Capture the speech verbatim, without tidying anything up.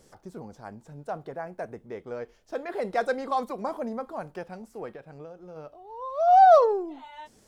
ที่สุดของฉันฉันจำแกได้ตั้งแต่เด็กๆเลยฉันไม่เห็นแกจะมีความสุขมากกว่านี้มาก่อนแกทั้งสวยแกทั้งเลิศเลอ